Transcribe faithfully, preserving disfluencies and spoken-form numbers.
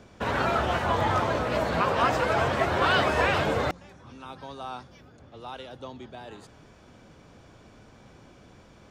I'm not gonna lie, a lot of y'all don't be baddies.